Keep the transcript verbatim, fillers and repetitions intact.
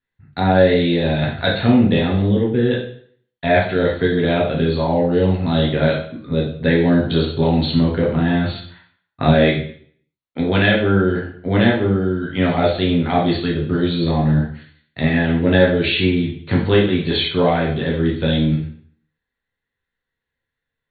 I uh, I toned down a little bit after I figured out that it's all real. Like I, that they weren't just blowing smoke up my ass. Like whenever whenever you know I seen obviously the bruises on her, and whenever she completely described everything